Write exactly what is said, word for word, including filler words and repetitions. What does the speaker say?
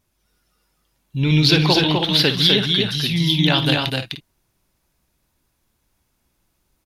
Nous nous accordons tous à dire que dix-huit milliards d'A P